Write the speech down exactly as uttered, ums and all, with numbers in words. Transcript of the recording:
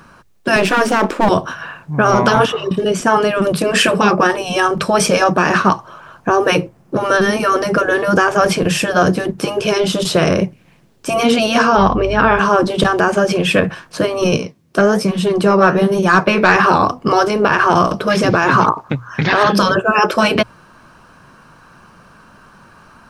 对，上下铺，然后当时哦，也是像那种军事化管理一样，拖鞋要摆好，然后每我们有那个轮流打扫寝室的，就今天是谁，今天是一号，明天二号，就这样打扫寝室。所以你打扫寝室，你就要把别人的牙杯摆好，毛巾摆好，拖鞋摆好，然后走的时候要拖一遍。